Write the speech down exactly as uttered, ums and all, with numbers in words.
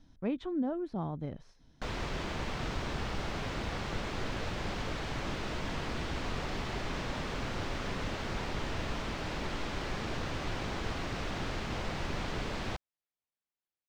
Rachel knows all this.